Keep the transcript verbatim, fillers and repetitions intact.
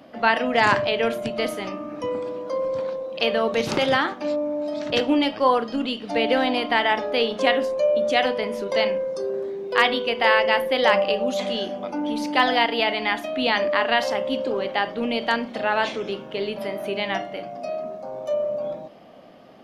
barrura eror zitezen. Edo bestela, eguneko ordurik beroenetar arte itxaroten zuten. Harik eta gazelak eguzki kiskalgarriaren azpian arrasakitu eta dunetan trabaturik gelditzen ziren arte.